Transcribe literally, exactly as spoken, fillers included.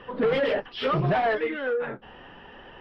对，行，再